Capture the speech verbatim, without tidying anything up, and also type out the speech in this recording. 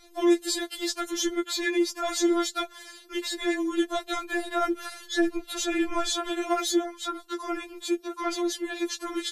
Poliittisia kiistakysymyksiä niistä asioista, miksi E U ylipäätään tehdään. Sen tuttu se ilmaissa menevaisia, sanottakoon nyt sitten kansallismieliseksi